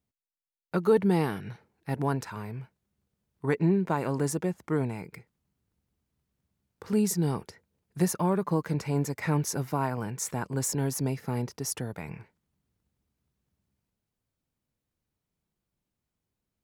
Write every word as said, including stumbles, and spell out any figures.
A Good Man at One Time, written by Elizabeth Bruenig. Please note, this article contains accounts of violence that listeners may find disturbing.